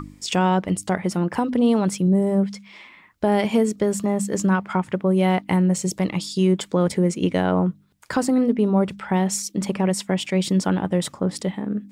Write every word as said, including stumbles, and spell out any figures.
his job and start his own company once he moved. But his business is not profitable yet, and this has been a huge blow to his ego, causing him to be more depressed and take out his frustrations on others close to him.